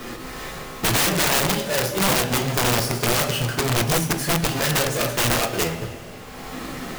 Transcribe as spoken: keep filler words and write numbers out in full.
Ich finde halt nicht als Inhalt liegen, sondern aus historischen Gründen diesbezüglich Länder es auf den ablehnen.